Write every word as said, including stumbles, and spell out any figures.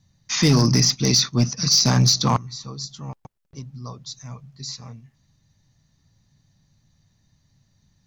Fill this place with a sandstorm so strong it blots out the sun.